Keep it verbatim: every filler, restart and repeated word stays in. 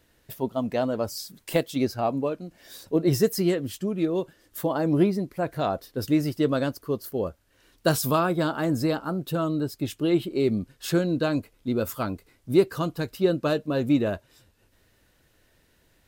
Programm gerne was Catchiges haben wollten. Und ich sitze hier im Studio vor einem riesen Plakat. Das lese ich dir mal ganz kurz vor. Das war ja ein sehr antörnendes Gespräch eben. Schönen Dank, lieber Frank. Wir kontaktieren bald mal wieder.